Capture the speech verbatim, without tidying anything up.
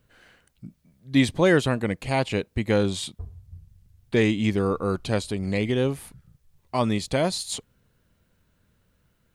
these players aren't going to catch it because they either are testing negative on these tests